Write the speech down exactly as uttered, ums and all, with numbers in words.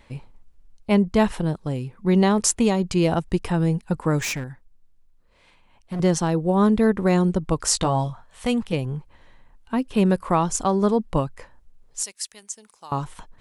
and definitely renounced the idea of becoming a grocer. And as I wandered round the bookstall, thinking, I came across a little book, Sixpence and Cloth,